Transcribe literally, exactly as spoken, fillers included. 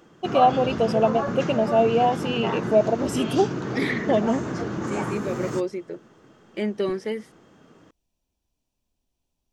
Te quedan bonitos, solamente que no sabía si fue a propósito o no. Sí, sí, fue a propósito. Entonces,